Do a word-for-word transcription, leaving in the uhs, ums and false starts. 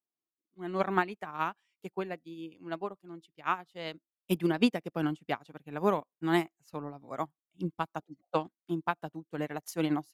una normalità che è quella di un lavoro che non ci piace e di una vita che poi non ci piace, perché il lavoro non è solo lavoro, impatta tutto, impatta tutto, le relazioni, il nos